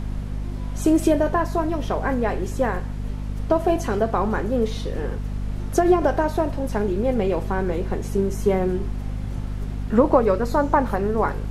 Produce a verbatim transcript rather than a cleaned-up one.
新鲜的大蒜用手按压一下，都非常的饱满硬实。这样的大蒜通常里面没有发霉，很新鲜。如果有的蒜瓣很软，